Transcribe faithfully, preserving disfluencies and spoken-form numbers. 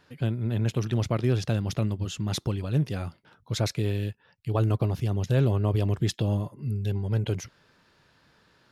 en, en estos últimos partidos está demostrando pues más polivalencia, cosas que, que igual no conocíamos de él o no habíamos visto de momento en su